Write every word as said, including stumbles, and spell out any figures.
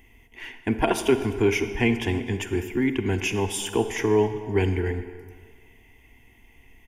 Impasto composed a painting into a three-dimensional sculptural rendering.